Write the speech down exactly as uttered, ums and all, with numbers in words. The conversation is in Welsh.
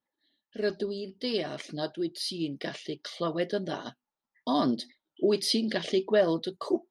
Rydw i'n deall nad wyt ti'n gallu clywed yn dda, ond wyt ti'n gallu gweld y cwp?